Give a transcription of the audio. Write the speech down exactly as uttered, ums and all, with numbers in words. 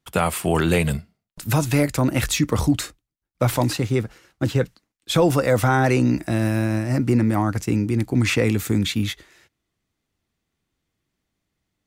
daarvoor lenen. Wat werkt dan echt supergoed? Waarvan zeg je, want je hebt zoveel ervaring uh, binnen marketing, binnen commerciële functies.